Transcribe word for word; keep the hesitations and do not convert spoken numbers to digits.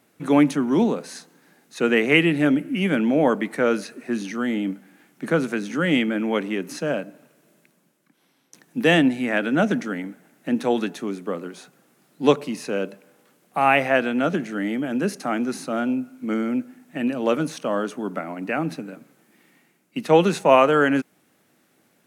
going to rule us? So they hated him even more because his dream, because of his dream and what he had said. Then he had another dream and told it to his brothers. Look, he said, I had another dream, and this time the sun, moon, and eleven stars were bowing down to them. He told his father and his